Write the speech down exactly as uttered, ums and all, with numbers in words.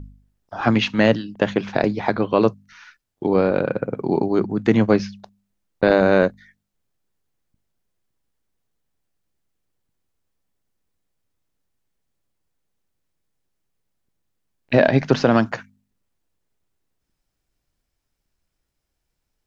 محامي شمال داخل في اي حاجه غلط، و... و... والدنيا بايظه. ف- هيكتور سلامانكا.